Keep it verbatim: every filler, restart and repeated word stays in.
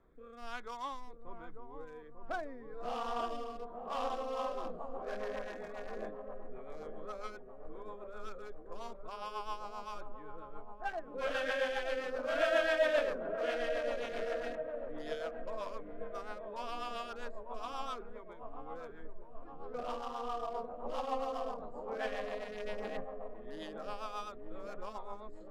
Fragante me bouée. Hey! Ah, ah, hey! De retour de campagne. Hey! Ouais, ouais, ouais! Hier comme un roi d'Espagne me bouée. Ah, ah, ouais! Il a de danse.